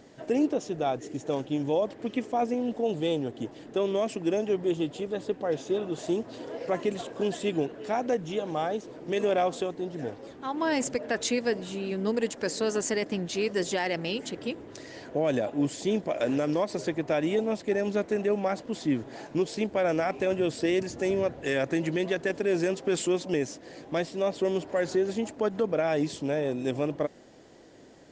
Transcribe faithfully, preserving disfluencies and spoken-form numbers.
trinta cidades que estão aqui em volta, porque fazem um convênio aqui. Então, o nosso grande objetivo é ser parceiro do Sim, para que eles consigam, cada dia mais, melhorar o seu atendimento. Há uma expectativa de o número de pessoas a serem atendidas diariamente aqui? Olha, o Sim, na nossa secretaria, nós queremos atender o máximo possível. No Sim Paraná, até onde eu sei, eles têm um atendimento de até trezentas pessoas mês. Mas se nós formos parceiros, a gente pode dobrar isso, né, levando para